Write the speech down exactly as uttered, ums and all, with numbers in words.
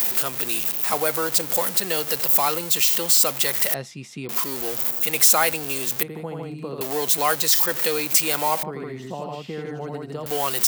company. However, it's important to note that the filings are still subject to S E C approval. In exciting news, Bitcoin Depot, the world's largest crypto A T M operator, saw shares more than double on its